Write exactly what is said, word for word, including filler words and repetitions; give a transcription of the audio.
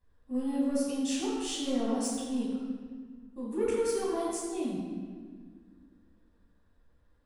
When I was in Shropshire last week. What was your man's name?